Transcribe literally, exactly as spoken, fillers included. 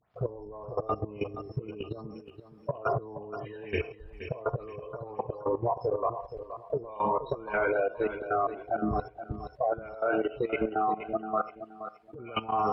اللهم صل على سيدنا محمد وعلى آل سيدنا محمد كلما